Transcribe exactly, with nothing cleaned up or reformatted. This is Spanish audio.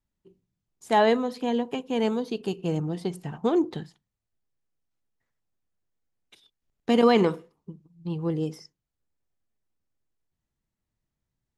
Sabemos qué es lo que queremos y que queremos estar juntos. Pero bueno, mi Juli,